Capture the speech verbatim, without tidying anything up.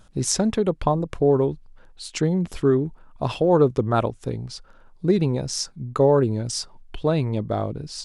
He centered upon the portal, streamed through a horde of the metal things, leading us, guarding us, playing about us.